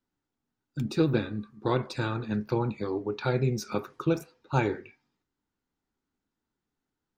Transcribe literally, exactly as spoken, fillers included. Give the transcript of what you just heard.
Until then, Broadtown and Thornhill were tidings of Cliff Pyard.